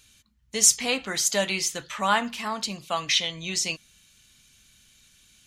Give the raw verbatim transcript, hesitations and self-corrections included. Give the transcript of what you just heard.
This paper studies the prime counting function using